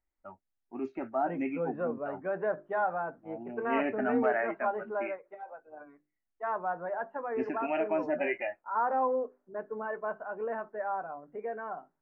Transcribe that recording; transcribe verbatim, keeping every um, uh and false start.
तो और उसके बाद अरे मैगी को गजब भूनता भाई हूँ। गजब, क्या बात की, कितना हाँ, एक सुनने में नंबर इतना आइटम स्वादिष्ट लग बनती रहा है। है, क्या बता रहे हैं। क्या बात भाई। अच्छा भाई एक जैसे बात तुम्हारा सुन कौन लो, सा मैं तरीका है? आ रहा हूँ, मैं तुम्हारे पास अगले हफ्ते आ रहा हूँ, ठीक है ना।